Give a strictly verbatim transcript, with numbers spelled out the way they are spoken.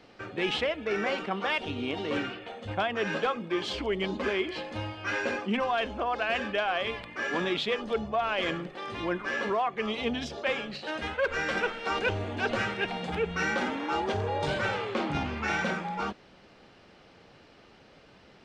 They said they may come back again. They kind of dug this swinging place. You know, I thought I'd die when they said goodbye and went rocking into space.